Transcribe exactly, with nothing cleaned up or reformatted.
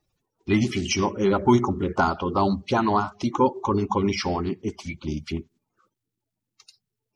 L'edificio era poi completato da un piano attico con un cornicione e triglifi.